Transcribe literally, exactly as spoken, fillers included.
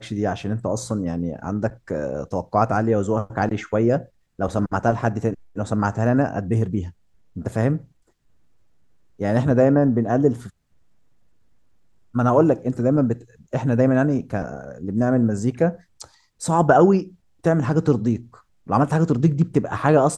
دي عشان انت اصلا يعني عندك آه، توقعات عاليه وذوقك عالي شويه. لو سمعتها لحد تاني، لو سمعتها لي انا اتبهر بيها. انت فاهم؟ يعني احنا دايما بنقلل في. ما انا اقول لك، انت دايما بت... احنا دايما يعني ك... اللي بنعمل مزيكا صعب قوي تعمل حاجه ترضيك. لو عملت حاجه ترضيك دي بتبقى حاجه